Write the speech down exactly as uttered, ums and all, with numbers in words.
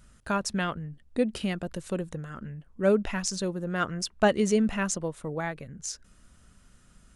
Kotz Mountain. Good camp at the foot of the mountain. Road passes over the mountains, but is impassable for wagons.